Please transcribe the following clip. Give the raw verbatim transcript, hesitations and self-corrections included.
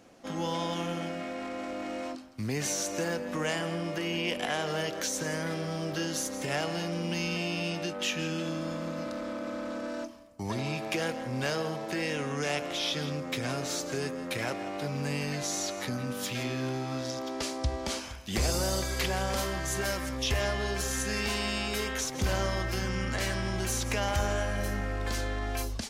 Mister Brandy Alexander's telling me the truth. We got no direction 'cause the captain is confused. Yellow clouds of jealousy exploding in the sky.